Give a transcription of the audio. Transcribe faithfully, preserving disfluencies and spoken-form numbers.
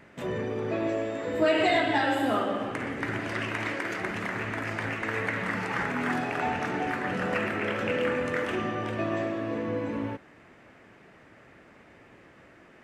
Fuerte el aplauso.